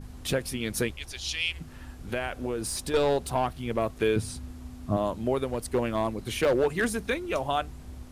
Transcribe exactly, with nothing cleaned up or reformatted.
texting and saying it's a shame that was still talking about this uh, more than what's going on with the show. Well, here's the thing, Johan.